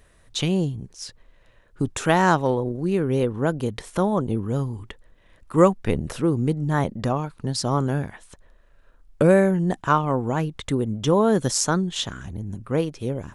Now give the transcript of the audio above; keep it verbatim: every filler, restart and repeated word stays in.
chains, who travel a weary, rugged, thorny road, groping through midnight darkness on earth, earn our right to enjoy the sunshine in the great hereafter.